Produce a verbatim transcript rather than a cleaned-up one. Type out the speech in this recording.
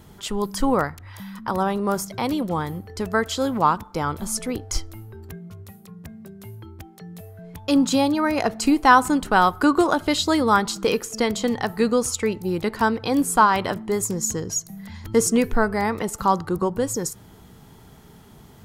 virtual tour, allowing most anyone to virtually walk down a street. In January of two thousand twelve, Google officially launched the extension of Google Street View to come inside of businesses. This new program is called Google Business.